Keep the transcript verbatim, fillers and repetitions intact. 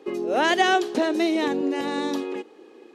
Adam Pemiana.